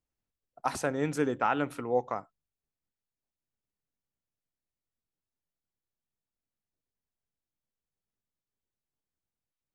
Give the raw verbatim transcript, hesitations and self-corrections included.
احسن ينزل يتعلم في الواقع.